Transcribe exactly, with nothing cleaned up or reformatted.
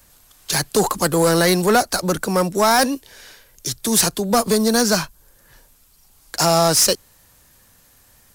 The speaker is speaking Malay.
Jatuh kepada orang lain pula, tak berkemampuan, itu satu bab yang jenazah. Uh, set